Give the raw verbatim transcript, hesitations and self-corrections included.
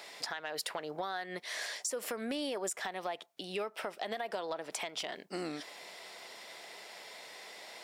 the time I was twenty-one. So for me, it was kind of like, you're, perf- and then I got a lot of attention. Mm.